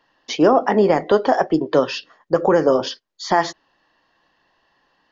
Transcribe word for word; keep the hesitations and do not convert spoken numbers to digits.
La decoració anirà tota a pintors, decoradors, sastres...